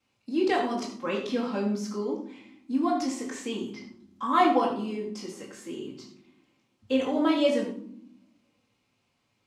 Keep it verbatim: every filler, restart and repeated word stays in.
You don't want to break your homeschool. You want to succeed. I want you to succeed. In all my years of